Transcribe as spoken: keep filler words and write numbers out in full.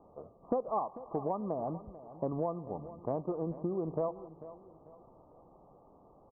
set up for one man and one woman to enter into until